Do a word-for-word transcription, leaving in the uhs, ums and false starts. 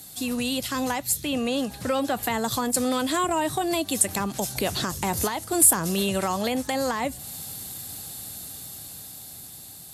ทีวีทางไลฟ์สตรีมมิ่งรวมกับแฟนละครจำนวนห้าร้อยคนในกิจกรรมอกเกือบหักแอบไลฟ์คุณสามีร้องเล่นเต้นไลฟ์